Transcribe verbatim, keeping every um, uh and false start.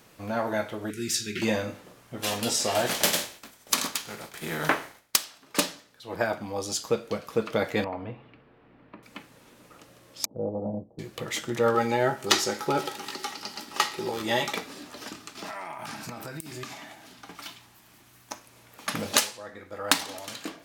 Now we're going to have to release it again over on this side. Put it up here. Because what happened was this clip went clipped back in on me. So we're going to put our screwdriver in there, release that clip, get a little yank. Ah, it's not that easy. I'm going to do it where I get a better angle on it.